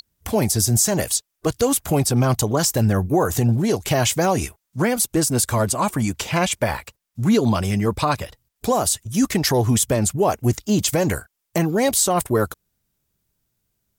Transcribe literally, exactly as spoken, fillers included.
points as incentives. But those points amount to less than their worth in real cash value. Ramps Business Cards offer you cash back, real money in your pocket. Plus, you control who spends what with each vendor. And Ramps software...